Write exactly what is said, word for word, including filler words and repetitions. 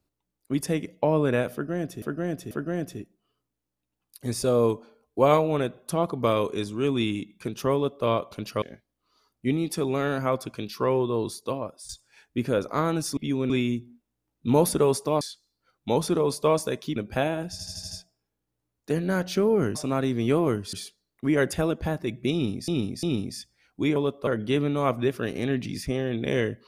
We take all of that for granted, for granted, for granted. And so what I want to talk about is really control of thought, control. You need to learn how to control those thoughts, because honestly, you most of those thoughts, most of those thoughts that keep in the past, they're not yours. They're not even yours. We are telepathic beings. beings, beings. We all are giving off different energies here and there